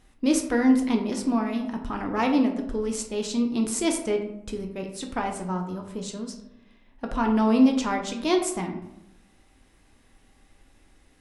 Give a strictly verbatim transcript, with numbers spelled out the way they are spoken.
Miss Burns and Miss Morey, upon arriving at the police station, insisted, to the great surprise of all the officials, upon knowing the charge against them.